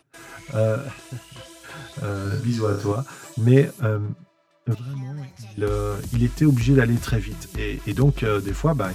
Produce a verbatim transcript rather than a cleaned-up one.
Heu, heu, bisous à toi. Mais, hem, vraiment, il, heu, il était obligé d'aller très vite et et donc, heu, des fois, bah